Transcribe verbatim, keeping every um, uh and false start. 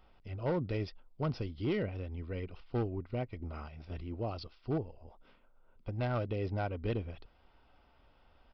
In old days, once a year at any rate, a fool would recognize that he was a fool. But nowadays, not a bit of it.